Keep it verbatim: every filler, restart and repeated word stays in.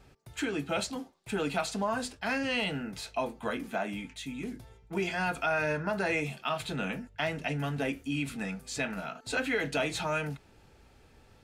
Truly personal, truly customized, and of great value to you. We have a Monday afternoon and a Monday evening seminar. So if you're a daytime